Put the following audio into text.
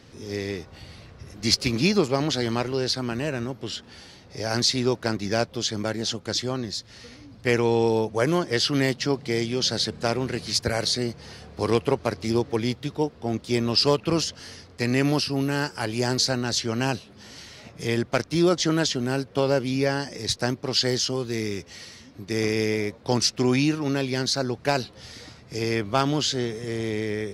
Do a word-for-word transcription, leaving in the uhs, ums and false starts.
eh, distinguidos, vamos a llamarlo de esa manera, ¿no? Pues eh, han sido candidatos en varias ocasiones, pero bueno, es un hecho que ellos aceptaron registrarse por otro partido político con quien nosotros tenemos una alianza nacional. El Partido Acción Nacional todavía está en proceso de, de construir una alianza local. Eh, vamos... Eh, eh,